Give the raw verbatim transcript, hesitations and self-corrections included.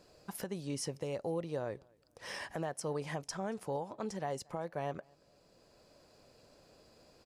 for the use of their audio. And that's all we have time for on today's program.